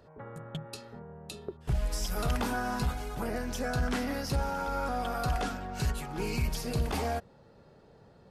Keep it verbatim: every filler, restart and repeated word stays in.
Somehow, when time is up, you need to get